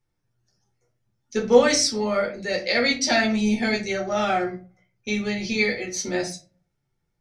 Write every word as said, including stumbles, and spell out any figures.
The boy swore that every time he heard the alarm, he would hear its message.